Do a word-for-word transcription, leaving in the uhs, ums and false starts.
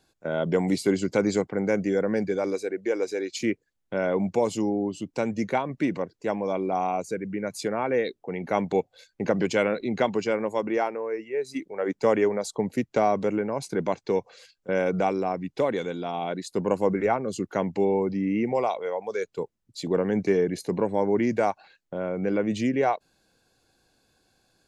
Eh, abbiamo visto risultati sorprendenti veramente dalla Serie B alla Serie C, eh, un po' su, su tanti campi. Partiamo dalla Serie B nazionale, con in campo, in campo, c'erano, in campo c'erano Fabriano e Iesi, una vittoria e una sconfitta per le nostre. Parto eh, dalla vittoria della Ristopro Fabriano sul campo di Imola. Avevamo detto sicuramente Ristopro favorita eh, nella vigilia.